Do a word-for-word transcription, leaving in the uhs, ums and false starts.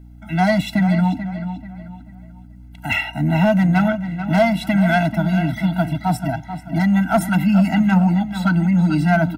لا يشتمل أن هذا النوع لا يشتمل على تغيير الخلقة قصدا، لأن الأصل فيه أنه يقصد منه إزالة